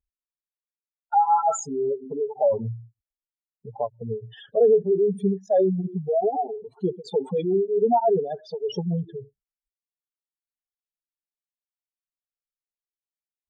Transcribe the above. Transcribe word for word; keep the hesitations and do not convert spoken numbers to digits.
Ah, sim, eu também concordo. Concordo também. Por exemplo, um filme que saiu muito bom, que o pessoal foi o do Mario, né? O pessoal gostou muito.